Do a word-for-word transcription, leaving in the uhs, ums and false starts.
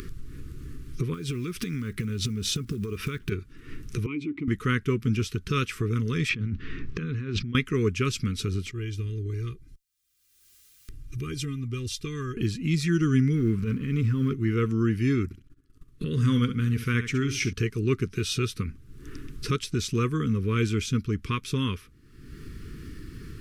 The visor lifting mechanism is simple but effective. The visor can be cracked open just a touch for ventilation, then it has micro adjustments as it's raised all the way up. The visor on the Bell Star is easier to remove than any helmet we've ever reviewed. All helmet manufacturers should take a look at this system. Touch this lever and the visor simply pops off.